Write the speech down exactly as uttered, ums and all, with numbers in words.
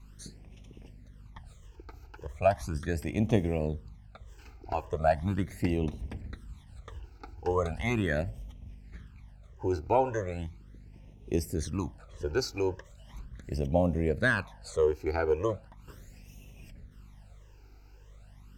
The flux is just the integral of the magnetic field over an area whose boundary is this loop. So this loop is a boundary of that. So if you have a loop